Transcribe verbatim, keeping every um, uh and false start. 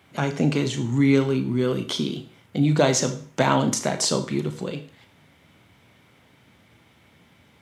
I think is really, really key. And you guys have balanced that so beautifully.